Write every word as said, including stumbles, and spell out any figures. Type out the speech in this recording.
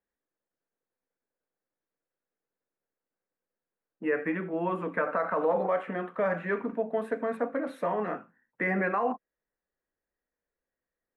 E é perigoso, que ataca logo o batimento cardíaco e, por consequência, a pressão, né? Terminal